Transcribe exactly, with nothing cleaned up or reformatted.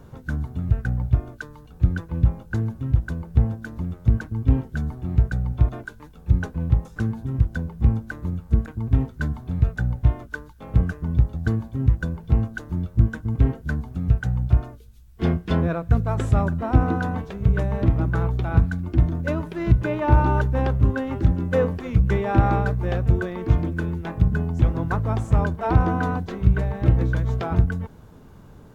Era tanta saudade, é pra matar. Eu fiquei até doente, eu fiquei até doente, menina. Se eu não mato a saudade, é deixa estar.